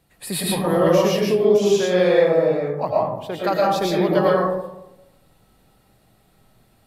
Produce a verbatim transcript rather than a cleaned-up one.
στις υποχρεώσεις του σε, σε, σε, σε λιγότερο